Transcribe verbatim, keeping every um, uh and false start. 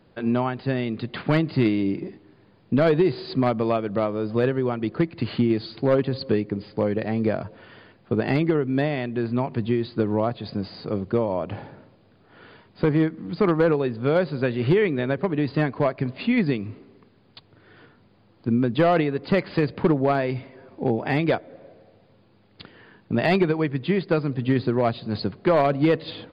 nineteen to twenty. Know this, my beloved brothers, let everyone be quick to hear, slow to speak, and slow to anger. For the anger of man does not produce the righteousness of God. So if you sort of read all these verses as you're hearing them, they probably do sound quite confusing. The majority of the text says, put away all anger. And the anger that we produce doesn't produce the righteousness of God, yet